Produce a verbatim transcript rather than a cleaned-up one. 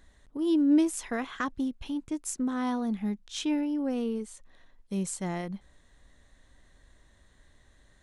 "We miss her happy painted smile and her cheery ways," they said.